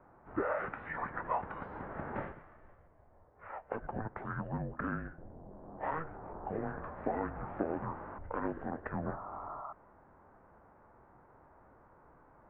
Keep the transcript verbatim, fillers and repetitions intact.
bad feeling about this. I'm gonna play a little game. I'm going to find your father, and I'm gonna kill him.